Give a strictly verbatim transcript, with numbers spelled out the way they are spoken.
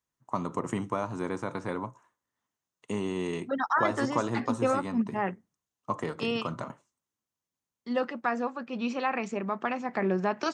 cuando por fin puedas hacer esa reserva, eh, Bueno, ah, ¿cuál es, cuál entonces es el aquí te paso voy a siguiente? contar. Ok, ok, Eh, contame. lo que pasó fue que yo hice la reserva para sacar los datos,